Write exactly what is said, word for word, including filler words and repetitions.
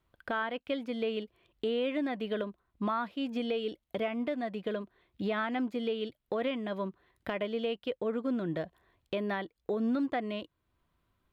കാരയ്ക്കൽ ജില്ലയിൽ ഏഴ് നദികളും മാഹി ജില്ലയിൽ രണ്ട് നദികളും യാനം ജില്ലയിൽ ഒരെണ്ണവും കടലിലേക്ക് ഒഴുകുന്നുണ്ട്. എന്നാൽ ഒന്നും തന്നെ